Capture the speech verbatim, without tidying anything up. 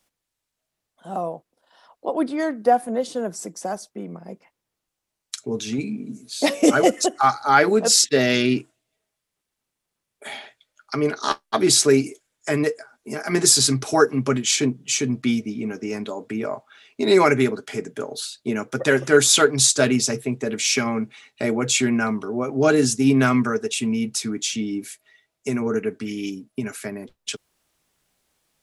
Oh, what would your definition of success be, Mike? Well, geez, I would, I, I would say, I mean, obviously, and I mean, this is important, but it shouldn't, shouldn't be the, you know, the end all be all. You know, you want to be able to pay the bills, you know, but there, there are certain studies, I think, that have shown, hey, what's your number? What, what is the number that you need to achieve in order to be, you know, financially